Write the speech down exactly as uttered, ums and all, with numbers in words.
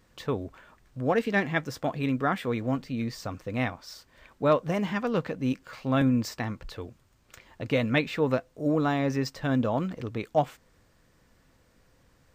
tool. What if you don't have the spot healing brush or you want to use something else? Well, then have a look at the clone stamp tool. Again, make sure that all layers is turned on. It'll be off